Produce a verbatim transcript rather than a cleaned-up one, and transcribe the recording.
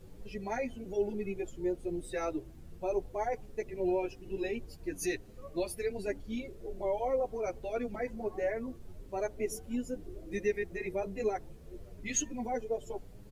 de mais um volume de investimentos anunciado para o Parque Tecnológico do Leite, quer dizer, nós teremos aqui o maior laboratório mais moderno para a pesquisa de derivado de lácteo. Isso que não vai ajudar só